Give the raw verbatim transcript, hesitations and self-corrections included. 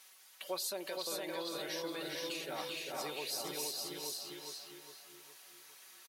trois cent quatre-vingt-onze chemin du Pichard, zéro six